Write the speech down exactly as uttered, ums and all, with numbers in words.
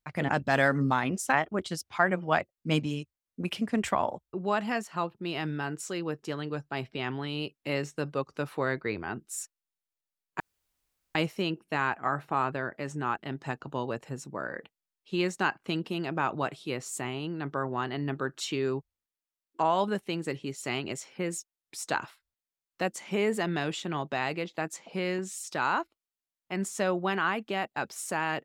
in a better mindset, which is part of what maybe we can control. What has helped me immensely with dealing with my family is the book, The Four Agreements. I think that our Father is not impeccable with his word. He is not thinking about what he is saying, number one. And number two, all the things that he's saying is his stuff. That's his emotional baggage. That's his stuff. And so when I get upset